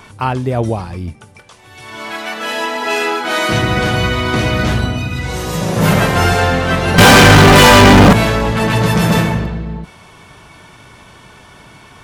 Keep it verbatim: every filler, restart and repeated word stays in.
alle Hawaii.